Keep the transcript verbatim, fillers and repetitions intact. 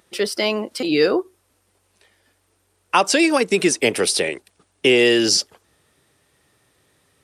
interesting to you? I'll tell you who I think is interesting is